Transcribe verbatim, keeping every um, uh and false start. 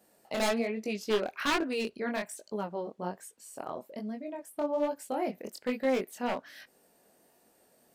And I'm here to teach you how to be your next level luxe self and live your next level luxe life. It's pretty great. So